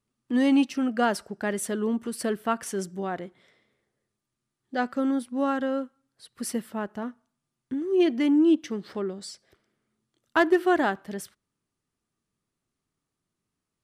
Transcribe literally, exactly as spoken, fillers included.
Nu e niciun gaz cu care să-l umplu să-l fac să zboare." "Dacă nu zboară," spuse fata, "nu e de niciun folos." "Adevărat," răspunse